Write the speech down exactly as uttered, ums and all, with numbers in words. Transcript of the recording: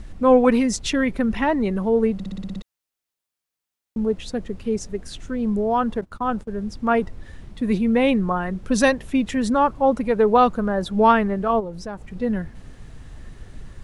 nor would his cheery companion wholly in which such a case of extreme want or confidence might, to the humane mind, present features not altogether welcome as wine and olives after dinner.